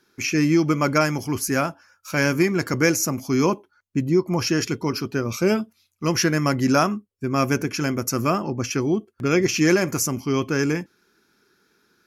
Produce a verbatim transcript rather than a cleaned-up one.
שיהיו במגע עם אוכלוסייה, חייבים לקבל סמכויות, בדיוק כמו שיש לכל שוטר אחר, לא משנה מה גילם ומה הוותק שלהם בצבא או בשירות, ברגע שיהיה להם את הסמכויות האלה,